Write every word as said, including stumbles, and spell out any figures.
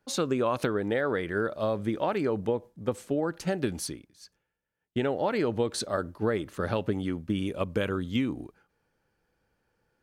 Also the author and narrator of the audiobook, The Four Tendencies. You know, audiobooks are great for helping you be a better you.